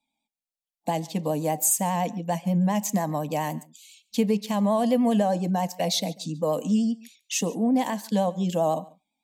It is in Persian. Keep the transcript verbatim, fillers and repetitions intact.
بلکه باید سعی و همت نمایند که به کمال ملایمت و شکیبایی شؤون اخلاقی را